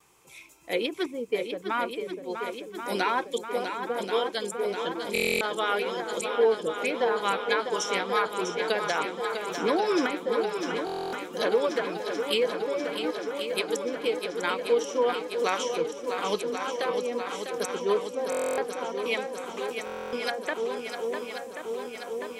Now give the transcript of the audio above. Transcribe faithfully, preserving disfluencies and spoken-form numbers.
Iepazīties ar mācību un ārpus un organizēšanu piedāvājumu, ko piedāvāt nākošajā mācību gadā. Nu, mēs rodam ir iepazīties ar nākošo klašu audzinātājiem, tas ir ļoti